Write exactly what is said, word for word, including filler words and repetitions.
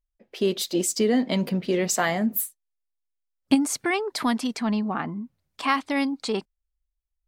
PhD student in computer science. In spring twenty twenty-one, Catherine J.